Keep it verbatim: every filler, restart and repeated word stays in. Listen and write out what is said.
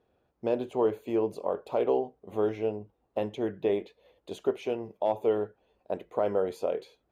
Mandatory fields are title, version, entered date, description, author, and primary site.